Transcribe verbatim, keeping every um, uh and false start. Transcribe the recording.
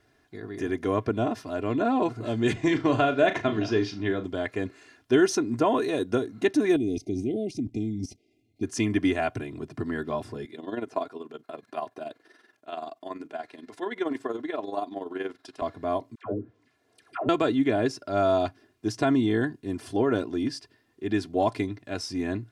Here we Did go. it go up enough? I don't know. I mean, we'll have that conversation yeah. here on the back end. There's some, don't, yeah, don't, get to the end of this because there are some things that seem to be happening with the Premier Golf League, and we're going to talk a little bit about that uh, on the back end. Before we go any further, we got a lot more Riv to talk about. I don't know about you guys. Uh, this time of year, in Florida at least, it is walking S C N.